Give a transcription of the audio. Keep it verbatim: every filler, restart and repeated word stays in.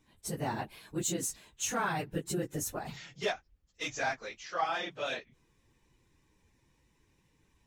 to that, which is try, but do it this way. Yeah, exactly. Try, but